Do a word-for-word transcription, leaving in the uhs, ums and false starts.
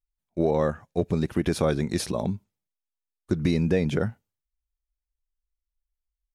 or openly criticizing Islam could be in danger.